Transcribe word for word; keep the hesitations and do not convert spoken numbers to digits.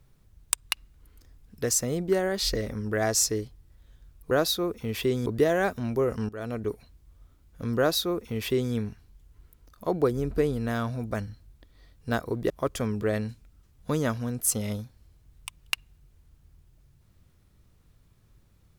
Dasanyi biara hyɛ mbra ase. Bra so nhwɛ enyim. Obiara mbor mbra no do. Mbra so nhwɛ enyim. Ɔbɔ nyimpa nyinaa ho ban. Na obi a ɔto mbra no, onya ho ntseae.